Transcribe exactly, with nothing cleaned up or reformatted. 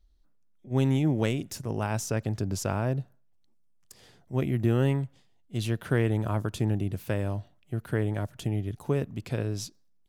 when you wait to the last second to decide, what you're doing is you're creating opportunity to fail. You're creating opportunity to quit because